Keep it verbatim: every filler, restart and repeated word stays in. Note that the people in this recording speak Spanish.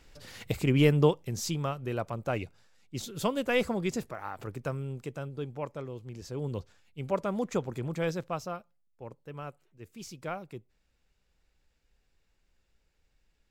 escribiendo encima de la pantalla. Y son detalles como que dices, ah, ¿pero qué, tan, qué tanto importan los milisegundos? Importan mucho porque muchas veces pasa por temas de física que